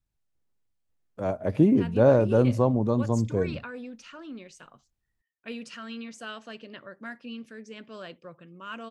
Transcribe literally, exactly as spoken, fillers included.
آه، اكيد. Have you ده ده created? نظام وده What نظام story تاني. are you telling yourself? Are you telling yourself, like in network marketing, for example, like broken model?